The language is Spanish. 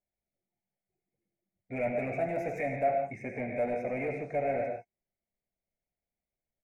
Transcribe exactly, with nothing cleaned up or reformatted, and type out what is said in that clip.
Durante los años sesenta y setenta desarrolló su carrera